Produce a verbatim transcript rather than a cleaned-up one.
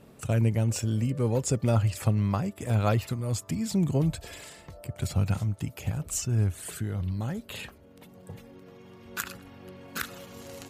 Eine ganz liebe WhatsApp-Nachricht von Mike erreicht und aus diesem Grund gibt es heute Abend die Kerze für Mike.